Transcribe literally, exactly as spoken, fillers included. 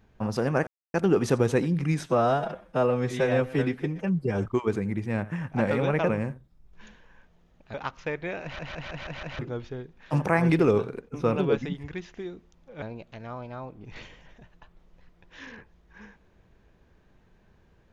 Maksudnya mereka tuh nggak bisa bahasa Inggris, Pak. Kalau misalnya Iya, Filipin kan jago bahasa Inggrisnya. Nah, atau yang enggak mereka ya aksennya nggak bisa empreng nggak bisa gitu loh. Suara tuh nggak bahasa bisa. Inggris tuh. I know, I know.